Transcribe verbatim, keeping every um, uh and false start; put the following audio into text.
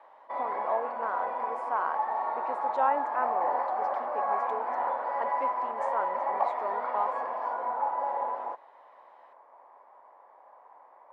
upon an old man who was sad, because the giant Ameraunt was keeping his daughter and fifteen sons in a strong castle.